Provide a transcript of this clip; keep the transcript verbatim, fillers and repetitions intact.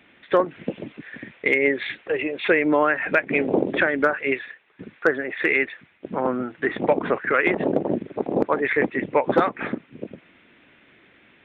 on is, as you can see, my vacuum chamber is presently fitted on this box I've created. I just lift this box up